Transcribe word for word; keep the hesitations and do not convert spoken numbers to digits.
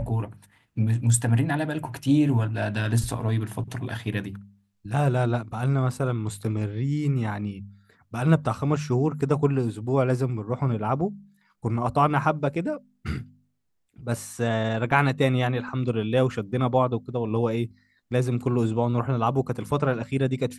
كورة، م- مستمرين عليها بقالكم كتير ولا ده لسه قريب الفترة الأخيرة دي؟ لا لا لا، بقالنا مثلا مستمرين يعني. بقالنا بتاع خمس شهور كده، كل اسبوع لازم بنروح نلعبه. كنا قطعنا حبة كده بس آه، رجعنا تاني يعني الحمد لله، وشدينا بعض وكده، واللي هو ايه، لازم كل اسبوع نروح نلعبه. كانت الفترة الأخيرة دي كانت